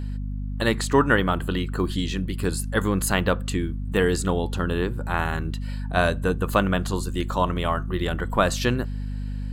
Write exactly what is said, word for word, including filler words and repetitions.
an extraordinary amount of elite cohesion because everyone signed up to there is no alternative, and uh, the, the fundamentals of the economy aren't really under question.